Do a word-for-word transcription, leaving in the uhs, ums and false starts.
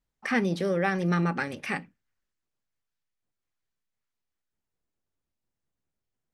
看你就让你妈妈帮你看。